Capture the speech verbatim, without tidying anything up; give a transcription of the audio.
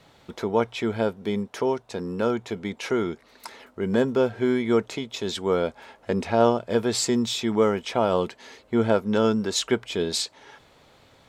to what you have been taught and know to be true. Remember who your teachers were, and how, ever since you were a child, you have known the Scriptures,